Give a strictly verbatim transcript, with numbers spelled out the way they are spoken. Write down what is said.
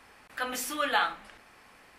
Kamisulang